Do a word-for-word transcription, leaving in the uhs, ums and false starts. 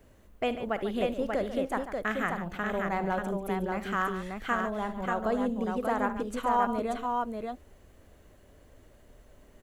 เป็นอุบัติเหตุที่เกิดขึ้นจากอาหารของทางโรงแรมเราจริงๆนะคะทางโรงแรมของเราก็ยินดีที่จะรับผิดชอบในเรื่อง